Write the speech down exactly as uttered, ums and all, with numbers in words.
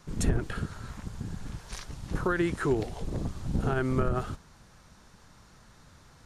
tent. Pretty cool. I'm uh,